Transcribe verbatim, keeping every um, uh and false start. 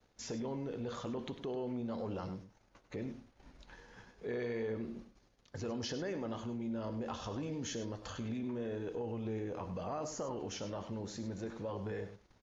ניסיון לחלות אותו מן העולם, כן? זה לא משנה אם אנחנו מן המאחרים שמתחילים אור ל-ארבע עשרה, או שאנחנו עושים את זה כבר